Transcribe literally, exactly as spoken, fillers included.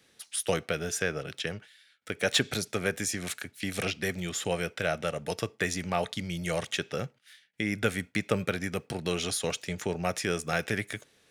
сто и петдесет, да речем. Така че представете си в какви враждебни условия трябва да работят тези малки миньорчета. И да ви питам преди да продължа с още информация, знаете ли какво